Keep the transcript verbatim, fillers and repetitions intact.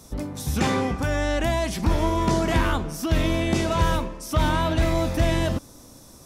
Супереч бурям, зливам, славлю тебе.